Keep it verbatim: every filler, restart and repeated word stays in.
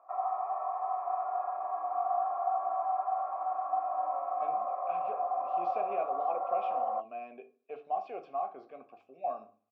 And he said he had a lot of pressure on him, and if Masahiro Tanaka is going to perform